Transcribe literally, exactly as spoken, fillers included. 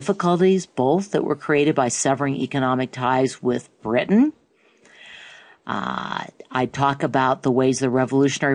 difficulties, both that were created by severing economic ties with Britain. Uh, I talk about the ways the Revolutionary